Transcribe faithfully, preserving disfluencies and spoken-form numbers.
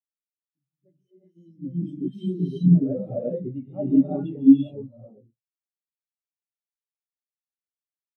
Le plus possible le travail et des grades de graduation.